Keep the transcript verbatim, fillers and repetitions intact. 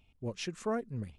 What should frighten me?